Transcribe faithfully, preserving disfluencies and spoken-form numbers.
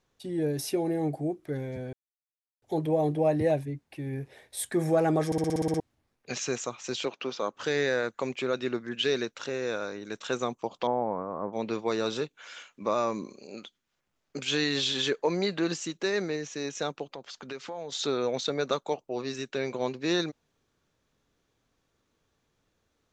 Si, heu, si on est en groupe, heu, on doit on doit aller avec, heu, ce que voit la majo C'est ça, c'est surtout ça. Après, euh, comme tu l'as dit, le budget, il est très, euh, il est très important euh, avant de voyager. Bah, J'ai, j'ai omis de le citer, mais c'est, c'est important parce que des fois, on se, on se met d'accord pour visiter une grande ville,